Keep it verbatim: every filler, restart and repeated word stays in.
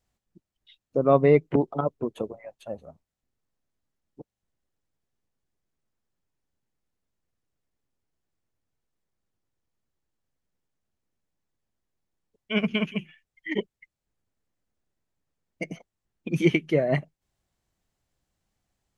चलो अब एक पू, आप पूछो कोई अच्छा सा। ये क्या है?